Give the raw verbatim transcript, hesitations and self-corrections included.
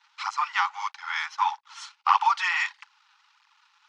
다선 야구 대회에서 아버지